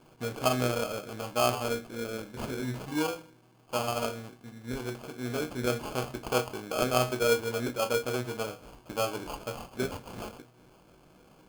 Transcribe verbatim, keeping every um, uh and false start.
dann kam er, dann war halt äh, in die Flur, da die Leute ganz krass gestresst. Einer hatte da seine Mitarbeiterin, die war, die war gestresst.